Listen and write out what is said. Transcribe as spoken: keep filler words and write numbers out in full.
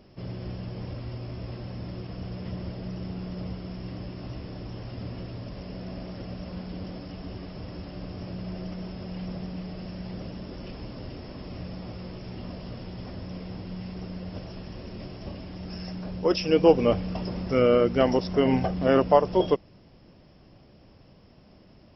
Очень удобно в Гамбургском аэропорту.